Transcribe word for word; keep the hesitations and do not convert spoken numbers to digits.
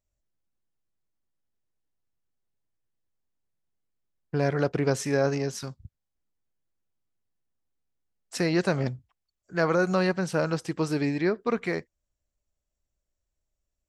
Claro, la privacidad y eso. Sí, yo también. La verdad no había pensado en los tipos de vidrio porque